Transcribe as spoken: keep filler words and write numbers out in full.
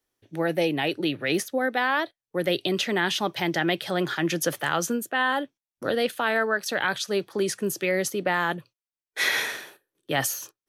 Were they nightly race war bad? Were they international pandemic killing hundreds of thousands bad? Were they fireworks or actually police conspiracy bad? Yes,